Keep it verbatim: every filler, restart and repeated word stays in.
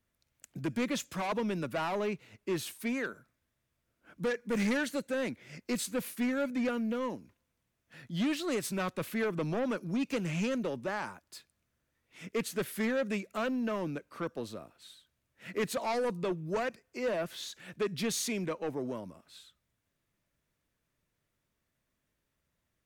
The biggest problem in the valley is fear. But, but here's the thing. It's the fear of the unknown. Usually it's not the fear of the moment. We can handle that. It's the fear of the unknown that cripples us. It's all of the what ifs that just seem to overwhelm us.